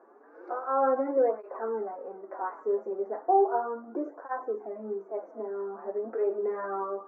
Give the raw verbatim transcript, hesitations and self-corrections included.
Oh, then when they come like in the classes, they just like, oh, um, this class is having recess now, having break now.